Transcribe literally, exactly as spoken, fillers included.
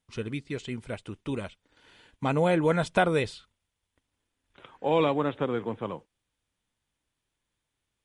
servicios e infraestructuras. Manuel, buenas tardes. Hola, buenas tardes, Gonzalo.